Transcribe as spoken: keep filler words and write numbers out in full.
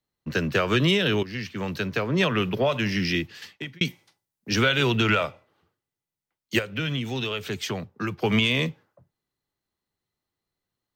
intervenir et aux juges qui vont intervenir le droit de juger. Et puis, je vais aller au-delà. Il y a deux niveaux de réflexion. Le premier,